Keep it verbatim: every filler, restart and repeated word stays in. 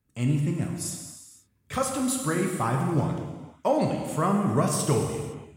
anything else. Custom Spray five in one, only from Rust-Oleum.